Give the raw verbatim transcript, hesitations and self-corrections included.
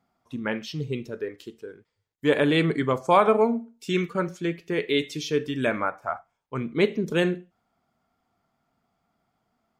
die Menschen hinter den Kitteln. Wir erleben Überforderung, Teamkonflikte, ethische Dilemmata und mittendrin